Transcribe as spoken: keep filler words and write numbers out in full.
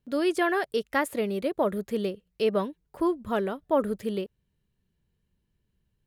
ଦୁଇଜଣ ଏକା ଶ୍ରେଣୀରେ ପଢ଼ୁଥିଲେ ଏବଂ ଖୁବ୍ ଭଲ ପଢ଼ୁଥିଲେ ।